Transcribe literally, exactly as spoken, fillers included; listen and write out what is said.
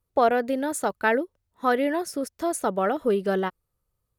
ପରଦିନ ସକାଳୁ ହରିଣ ସୁସ୍ଥ ସବଳ ହୋଇଗଲା ।